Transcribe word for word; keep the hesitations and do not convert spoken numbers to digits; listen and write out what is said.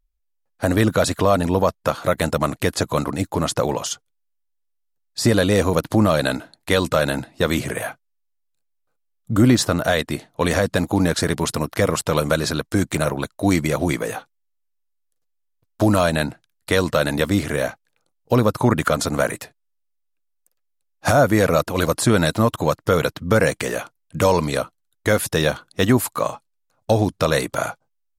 Hän vilkaisi klaanin luvatta rakentaman Ketsekondun ikkunasta ulos. Siellä liehuivat punainen, keltainen ja vihreä. Gülistan äiti oli häitten kunniaksi ripustanut kerrostalojen väliselle pyykkinarulle kuivia huiveja. Punainen, keltainen ja vihreä olivat kurdikansan värit. Häävieraat olivat syöneet notkuvat pöydät börekejä, dolmia, köftejä ja jufkaa, ohutta leipää,